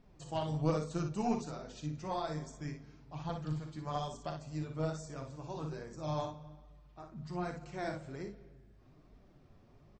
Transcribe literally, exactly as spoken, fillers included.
Final words to her daughter as she drives the one hundred fifty miles back to university after the holidays are uh, drive carefully,